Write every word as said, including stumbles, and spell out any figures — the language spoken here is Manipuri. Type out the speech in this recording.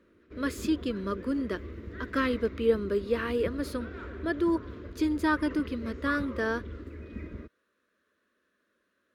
ꯃꯁꯤꯒꯤ ꯃꯒꯨꯟꯗ ꯑꯀꯥꯏꯕ ꯄꯤꯔꯝꯕ ꯌꯥꯏ ꯑꯃꯁꯨꯡ ꯃꯗꯨ ꯆꯤꯟꯖꯥꯛ ꯑꯗꯨꯒꯤ ꯃꯇꯥꯡꯗ